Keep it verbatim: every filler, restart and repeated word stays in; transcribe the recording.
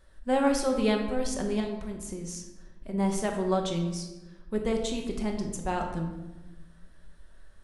There I saw the Empress and the young princes, in their several lodgings, with their chief attendants about them.